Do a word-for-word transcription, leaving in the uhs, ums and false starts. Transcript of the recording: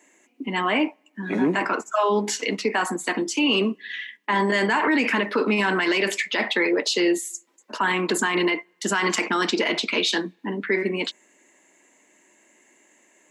in L A. Uh, mm-hmm. That got sold in two thousand seventeen. And then that really kind of put me on my latest trajectory, which is applying design and ed- design and technology to education and improving the education.